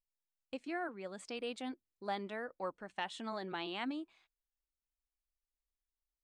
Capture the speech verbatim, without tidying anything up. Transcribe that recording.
If you're a real estate agent, lender, or professional in Miami,